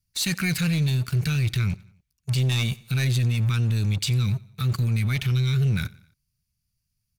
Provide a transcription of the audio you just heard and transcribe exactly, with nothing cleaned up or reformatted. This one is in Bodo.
सेक्रेटारिनो खोन्थाहैथां दिनै रायजोनि बान्दो मिटिंआव आंखौ नेबाय थानाङा होनना।